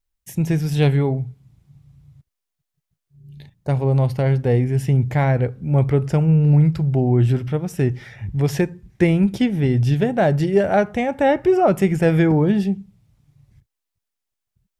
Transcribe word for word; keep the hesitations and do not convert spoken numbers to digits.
Não sei se você já viu, tá rolando All Stars dez, e assim, cara, uma produção muito boa, juro pra você. Você tem que ver, de verdade. E, ah, tem até episódio, se você quiser ver hoje.